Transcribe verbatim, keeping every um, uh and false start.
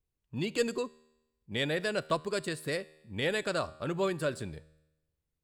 నీకెందుకు? నేనేదైనా తప్పుగా చేస్తే నేనే కదా అనుభవించాల్సింది.